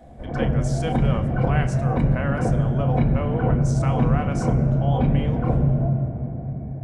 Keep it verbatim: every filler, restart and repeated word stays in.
You take a sift of plaster of Paris and a little dough and saleratus and cornmeal,